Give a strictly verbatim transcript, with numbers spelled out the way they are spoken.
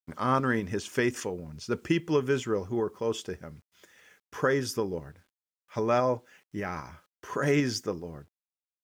honoring his faithful ones, the people of Israel who are close to him. Praise the Lord. Hallel Yah. Praise the Lord.